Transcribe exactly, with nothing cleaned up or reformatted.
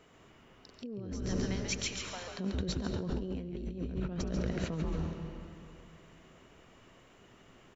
It was the man's cue for the dog to start walking and lead him across the platform.